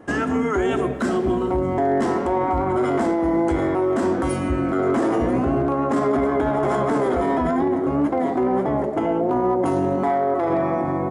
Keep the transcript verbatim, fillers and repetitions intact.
Never ever come along.